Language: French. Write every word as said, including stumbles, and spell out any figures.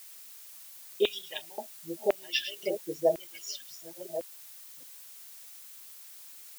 Évidemment, vous corrigerez quelques aberrations.